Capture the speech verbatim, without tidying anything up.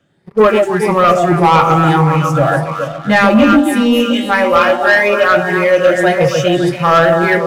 recorded from somewhere else we bought on the online store. Now you can see in my library down here, there's like a shaped card here.